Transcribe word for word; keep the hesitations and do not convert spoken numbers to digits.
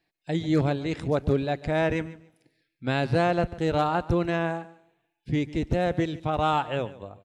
أيها الإخوة الأكارم، ما زالت قراءتنا في كتاب الفرائض